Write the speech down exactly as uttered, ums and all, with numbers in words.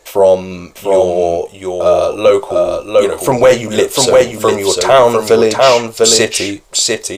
from from your, your uh, local, uh, local, you know, from where you live, from so where you from live, your so town, from village, your town, village, city, city.